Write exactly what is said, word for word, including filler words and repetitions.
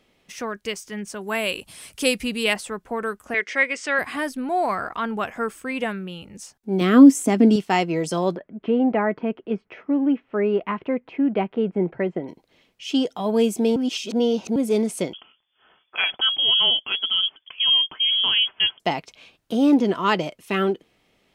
short distance away. K P B S reporter Claire Trageser has more on what her freedom means. Now seventy-five years old, Jane Dartick is truly free after two decades in prison. She always made sure he was innocent. And an audit found